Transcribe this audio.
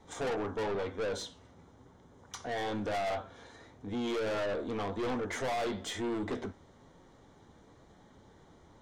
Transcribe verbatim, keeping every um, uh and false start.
forward bow like this. And uh, the uh, you know the owner tried to get the